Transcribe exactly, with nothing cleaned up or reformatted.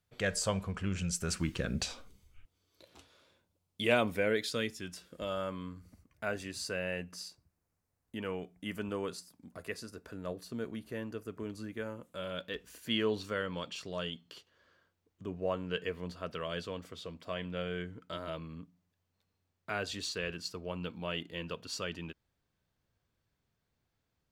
get some conclusions this weekend. Yeah, I'm very excited. Um, as you said, you know, even though it's, I guess it's the penultimate weekend of the Bundesliga, uh, it feels very much like the one that everyone's had their eyes on for some time now. Um, as you said, it's the one that might end up deciding the